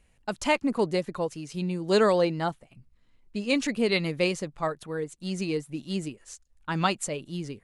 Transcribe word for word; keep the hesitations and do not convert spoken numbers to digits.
Of technical difficulties, he knew literally nothing. The intricate and evasive parts were as easy as the easiest. I might say easier.